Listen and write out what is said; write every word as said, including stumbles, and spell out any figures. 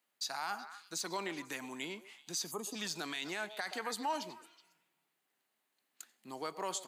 да са гонили демони, да са вършили знамения. Как е възможно? Много е просто.